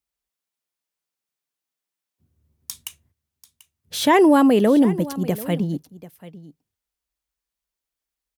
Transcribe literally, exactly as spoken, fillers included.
Shanuwa mai launin baƙi da fari.